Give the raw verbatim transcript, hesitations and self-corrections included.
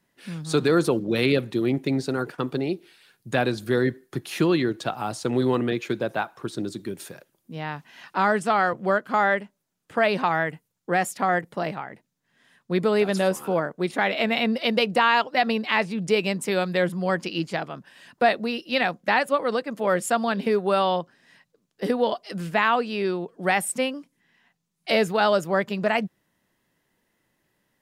Mm-hmm. So there is a way of doing things in our company that is very peculiar to us, and we want to make sure that that person is a good fit. Yeah. Ours are work hard, pray hard, rest hard, play hard. We believe That's in those fun. four. We try to, and, and, and they dial, I mean, as you dig into them, there's more to each of them. But we, you know, that's what we're looking for, is someone who will, who will value resting as well as working. But I